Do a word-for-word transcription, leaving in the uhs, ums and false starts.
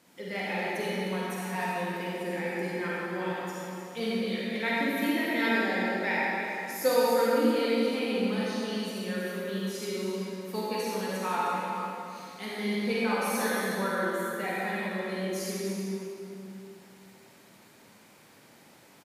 that I didn't want to have and things that I did not want in there. And I can see that now that I look back. So for me, it became much easier for me to focus on a topic and then pick out certain words that kind of relate to